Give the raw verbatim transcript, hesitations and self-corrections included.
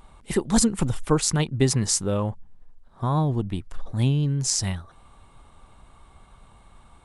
If it wasn't for the first-night business, though, all would be plain sailing.